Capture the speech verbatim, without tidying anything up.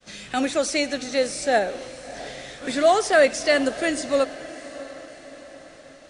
And we shall see that it is so. We shall also extend the principle of